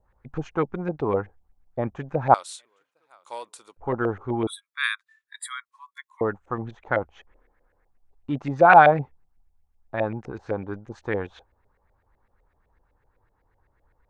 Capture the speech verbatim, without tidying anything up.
He pushed open the door, entered the house, called to the porter who was in bed, and who had pulled the cord from his couch. "It is I," and ascended the stairs.